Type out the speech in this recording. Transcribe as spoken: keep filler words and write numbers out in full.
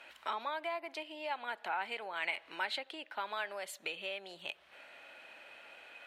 އަމާގައިގެ ޖެހިއްޔާ މާ ތާހިރުވާނެ މަށަކީ ކަމާ ނުވެސް ބެހޭ މީހެއް